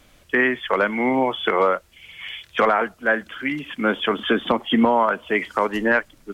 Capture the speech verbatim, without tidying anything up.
sur l'amour, sur, sur l'altruisme, sur ce sentiment assez extraordinaire qui peut